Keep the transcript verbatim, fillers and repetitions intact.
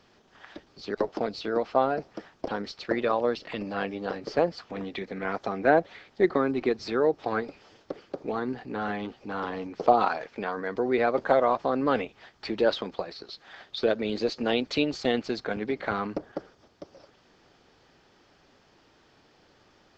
zero point zero five times three dollars and ninety-nine cents. When you do the math on that, you're going to get zero point one nine nine five. Now remember, we have a cutoff on money, two decimal places. So that means this nineteen cents is going to become